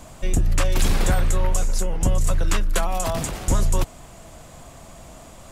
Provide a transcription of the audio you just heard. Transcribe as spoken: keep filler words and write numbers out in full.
Gotta go up to a motherfucker lift off. Once